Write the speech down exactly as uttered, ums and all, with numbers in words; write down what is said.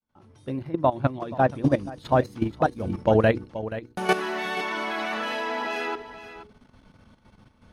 並希望向外界表明賽事不容暴力。暴力